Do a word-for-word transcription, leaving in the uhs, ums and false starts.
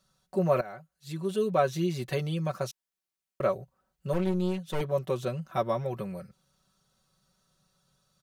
कुमारआ जिगुजौ बाजि जिथाइनि माखासे सावथुनफोराव नलिनी जयवंतजों हाबा मावदोंमोन।